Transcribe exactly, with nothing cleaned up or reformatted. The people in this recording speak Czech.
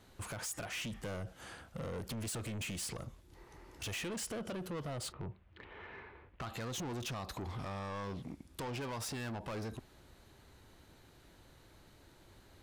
vkách strašíte tím vysokým číslem. Řešili jste tady tu otázku? Tak já začnu od začátku. To, že vlastně mapa exekuce